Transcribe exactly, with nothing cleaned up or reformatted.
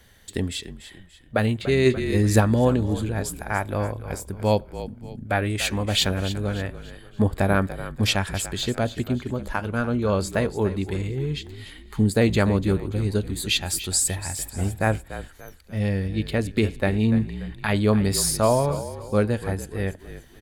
میشه. برای اینکه زمان حضور حضرت اعلی حضرت باب برای شما و شنوندگان محترم مشخص بشه، بعد بگیم که ما تقریبا الان یازده اردیبهشت پانزده جمادی الاولی هزار و دویست و شصت و سه هست. یعنی در یکی از بهترین ایام سال وارد